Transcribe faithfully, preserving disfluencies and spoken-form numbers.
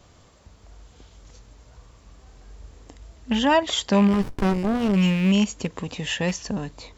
жаль что мы с тобой не вместе путешествовать